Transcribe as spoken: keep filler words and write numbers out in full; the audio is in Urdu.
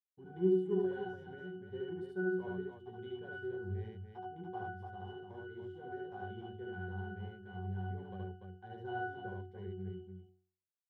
انیس سو بیاسی میں ڈیوڈسن کالج امریکہ سے انہیں اپنی پاکستان اور ایشیا میں تعلیم کے میدان میں کامیابیوں پر اعزازی ڈاکٹریٹ ملی۔